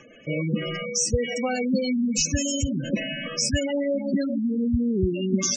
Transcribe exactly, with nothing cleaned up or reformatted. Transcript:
Свет твоей мечты, свет любви.